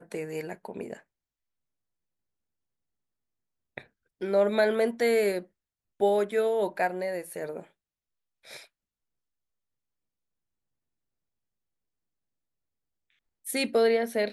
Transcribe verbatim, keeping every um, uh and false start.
de la comida. Normalmente pollo o carne de cerdo. Sí, podría ser.